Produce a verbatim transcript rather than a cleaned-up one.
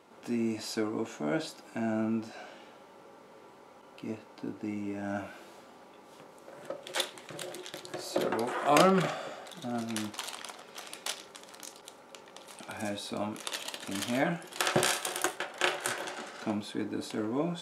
the servo first and get to the uh, servo arm. Um, I have some in here. Comes with the servos.